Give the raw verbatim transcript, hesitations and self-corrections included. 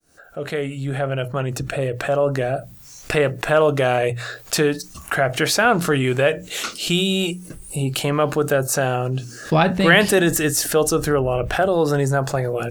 Okay, you have enough money to pay a pedal guy, pay a pedal guy to craft your sound for you. That he he came up with that sound. Well, I think Granted, it's it's filtered through a lot of pedals, and he's not playing a lot of